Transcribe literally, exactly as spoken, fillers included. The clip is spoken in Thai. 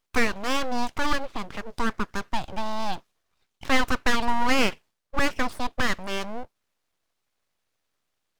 ก่อนหน้านี้ก็ยังเห็นทำตัวปกติดีใครจะไปรู้ว่าว่าเขาคิดแบบนั้น